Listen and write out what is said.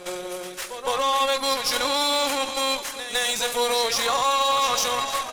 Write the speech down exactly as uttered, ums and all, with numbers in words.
برو بگو شلوغ نیز فروشیاشون